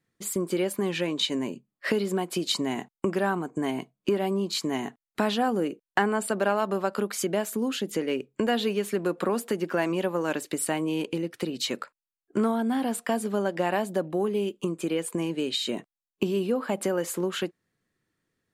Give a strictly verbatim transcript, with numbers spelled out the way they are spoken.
с интересной женщиной, харизматичная, грамотная, ироничная. Пожалуй, она собрала бы вокруг себя слушателей, даже если бы просто декламировала расписание электричек. Но она рассказывала гораздо более интересные вещи. Ее хотелось слушать